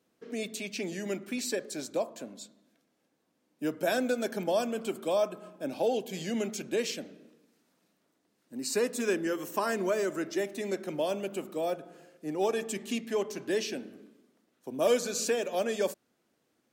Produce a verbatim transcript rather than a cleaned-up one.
me teaching human precepts as doctrines. You abandon the commandment of God and hold to human tradition. And he said to them, you have a fine way of rejecting the commandment of God in order to keep your tradition. For Moses said, honor your